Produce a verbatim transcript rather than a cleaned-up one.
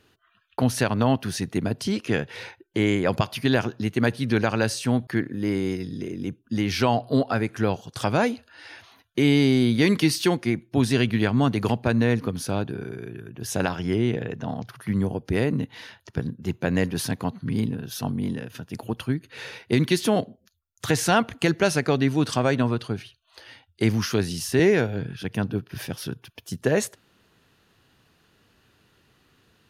concernant toutes ces thématiques, et en particulier les thématiques de la relation que les, les, les gens ont avec leur travail. Et il y a une question qui est posée régulièrement à des grands panels comme ça de, de salariés dans toute l'Union européenne, des panels de cinquante mille, cent mille, enfin des gros trucs. Et une question très simple, quelle place accordez-vous au travail dans votre vie ? Et vous choisissez, euh, chacun d'eux peut faire ce petit test.